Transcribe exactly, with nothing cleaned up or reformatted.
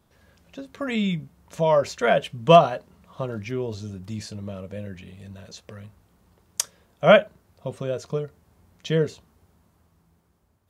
which is a pretty far stretch, but one hundred joules is a decent amount of energy in that spring. All right, hopefully that's clear. Cheers.